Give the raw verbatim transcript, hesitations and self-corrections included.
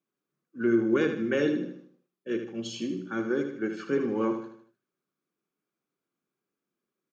Le webmail est conçu avec le framework